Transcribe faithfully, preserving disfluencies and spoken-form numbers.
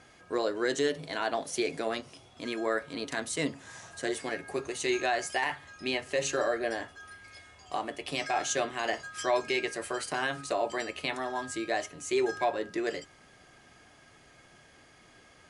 really rigid, and I don't see it going anywhere anytime soon. So I just wanted to quickly show you guys that. Me and Fisher are going to, um, at the camp out, show them how to frog gig. It's our first time, so I'll bring the camera along so you guys can see. We'll probably do it at